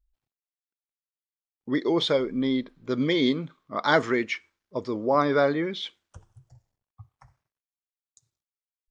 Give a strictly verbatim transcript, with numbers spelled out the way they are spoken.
We also need the mean or average of the y values.